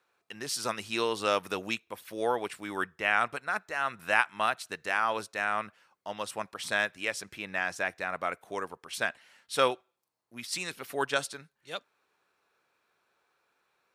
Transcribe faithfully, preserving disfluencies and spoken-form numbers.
And this is on the heels of the week before, which we were down, but not down that much. The Dow was down almost one percent. The S and P and NASDAQ down about a quarter of a percent. So we've seen this before, Justin. Yep.